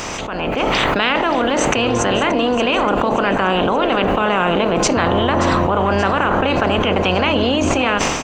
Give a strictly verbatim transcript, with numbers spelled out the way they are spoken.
பண்ணிவிட்டு மேலே உள்ள ஸ்கேல்ஸ் எல்லாம் நீங்களே ஒரு கோகோனட் ஆயிலோ இல்லை வெட்பாலை ஆயிலோ வச்சு நல்லா ஒரு ஒன் ஹவர் அப்ளை பண்ணிவிட்டு எடுத்திங்கன்னா ஈஸியாக